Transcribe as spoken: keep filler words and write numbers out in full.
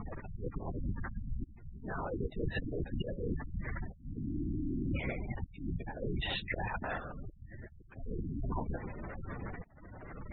Now I get to assemble together a battery strap.